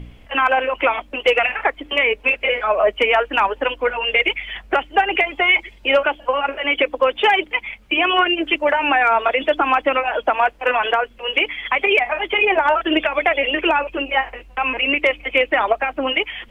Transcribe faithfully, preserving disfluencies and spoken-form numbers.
నాళాల్లో clots ఉంటే కనుక ఖచ్చితంగా అడ్మిట్ చేయాల్సిన అవసరం కూడా ఉండేది. ప్రస్తుతానికైతే ఇది ఒక శుభవార్తనే చెప్పుకోవచ్చు. అయితే సీఎంఓ నుంచి కూడా మరింత సమాచారం సమాచారం అందాల్సి ఉంది. అయితే ఎడమ చెయ్యి లాగుతుంది కాబట్టి అది ఎందుకు లాగుతుంది మరిన్ని టెస్ట్ చేసే అవకాశం ఉంది.